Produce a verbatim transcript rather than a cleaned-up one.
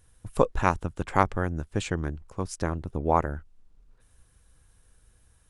footpath of the trapper and the fisherman close down to the water.